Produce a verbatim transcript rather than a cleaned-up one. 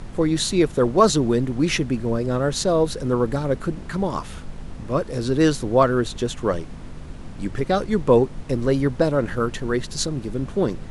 For you see, if there was a wind, we should be going on ourselves, and the regatta couldn't come off. But as it is, the water is just right. You pick out your boat and lay your bet on her to race to some given point.